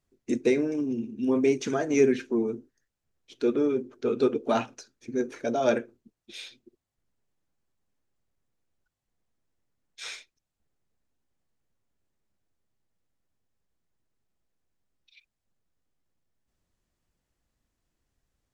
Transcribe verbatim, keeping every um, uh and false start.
E tem um, um ambiente maneiro, tipo, de todo, todo, todo quarto. Fica, fica da hora.